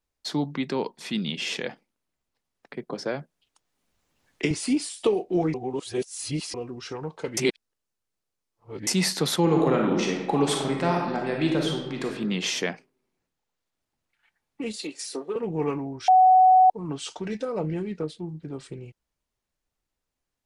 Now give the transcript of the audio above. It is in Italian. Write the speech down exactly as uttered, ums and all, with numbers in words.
subito finisce. Che cos'è? Esisto o esisto la luce? Non ho capito. Esisto solo con la luce, con l'oscurità la mia vita subito finisce. Esisto solo con la luce, con l'oscurità la mia vita subito finisce.